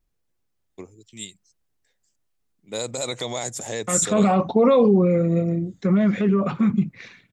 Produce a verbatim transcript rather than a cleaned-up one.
كرة اتنين. ده ده رقم واحد في حياتي هتفرج الصراحة. على الكورة وتمام، حلو قوي.